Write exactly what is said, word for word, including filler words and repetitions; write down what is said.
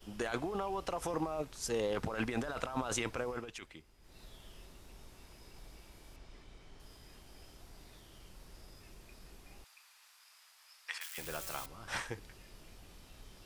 de alguna u otra forma, se, por el bien de la trama, siempre vuelve Chucky. Es el bien de la trama.